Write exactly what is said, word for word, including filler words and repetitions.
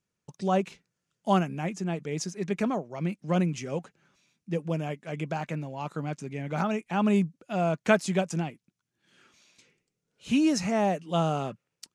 looked like on a night-to-night basis. It's become a running, running joke that when I, I get back in the locker room after the game, I go, how many how many uh, cuts you got tonight? He has had uh,